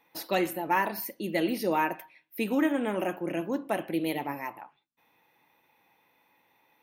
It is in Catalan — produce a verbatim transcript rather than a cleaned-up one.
Els colls de Vars i de l'Izoard figuren en el recorregut per primera vegada.